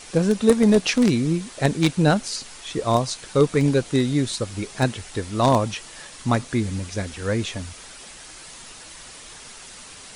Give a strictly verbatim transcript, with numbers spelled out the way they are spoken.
"Does it live in a tree and eat nuts?" she asked, hoping that the use of the adjective large might be an exaggeration.